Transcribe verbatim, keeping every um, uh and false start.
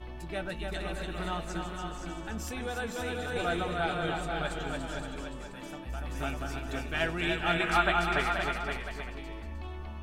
Together, get those different answers and see where those lead. What I love about those questions, very unexpected.